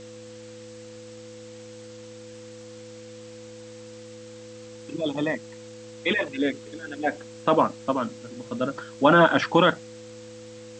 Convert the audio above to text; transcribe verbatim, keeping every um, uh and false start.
الى الهلاك، الى الهلاك، الى الهلاك. طبعا طبعا المخدرات. وانا اشكرك